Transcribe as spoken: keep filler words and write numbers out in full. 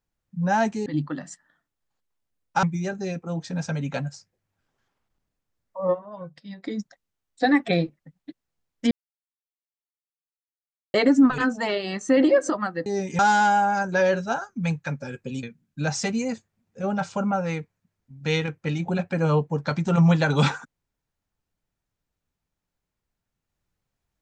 Nada que películas. envidiar de producciones americanas. Oh, ok, ok. Suena que eres Eh, más de series o más de... eh, ah, la verdad, me encanta ver películas. La serie es una forma de ver películas, pero por capítulos muy largos.